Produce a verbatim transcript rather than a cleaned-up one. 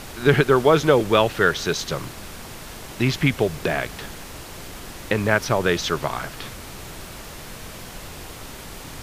there, there was no welfare system. These people begged, and that's how they survived.